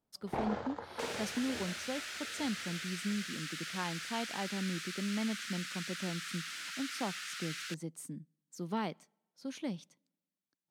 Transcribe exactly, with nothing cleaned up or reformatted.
Gefunden, dass nur rund zwölf Prozent von diesen die im digitalen Zeitalter nötigen Managementkompetenzen und Soft Skills besitzen. So weit, so schlecht.